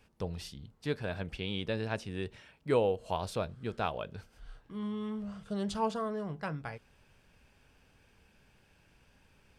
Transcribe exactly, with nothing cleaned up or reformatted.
东西，就可能很便宜，但是它其实又划算又大碗的。嗯，可能超商的那种蛋白。